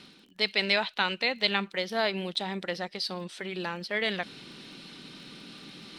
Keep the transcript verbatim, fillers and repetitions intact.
depende bastante de la empresa. Hay muchas empresas que son freelancer en la